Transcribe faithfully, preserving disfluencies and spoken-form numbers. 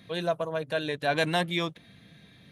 कोई लापरवाही कर लेते, अगर ना की होती